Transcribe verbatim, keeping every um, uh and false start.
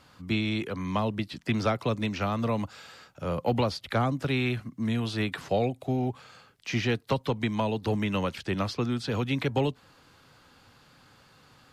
by mal byť tým základným žánrom oblasť country, music, folku, čiže toto by malo dominovať v tej nasledujúcej hodinke. Bolo